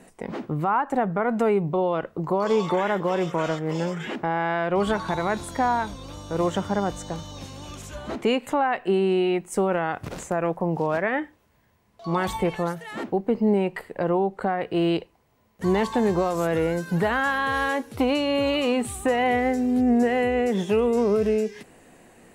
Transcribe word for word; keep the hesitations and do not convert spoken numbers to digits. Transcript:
Vatra, brdo i bor. Gori, gora, gori, borovina. E, ruža Hrvatska. Ruža Hrvatska. Tikla i cura sa rukom gore. Moja štikla. Upitnik, ruka i nešto mi govori. Da ti se ne žuri.